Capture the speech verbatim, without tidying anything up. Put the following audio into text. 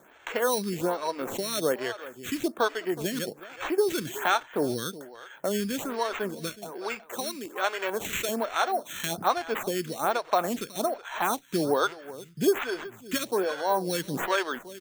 Carol, who's on the slide right here, she's a perfect example. She doesn't have to work. I mean, this is one of the things that we come, I mean, and it's the same way. I don't have, I'm at the stage where I don't financially, I don't have to work. This is definitely a long way from slavery.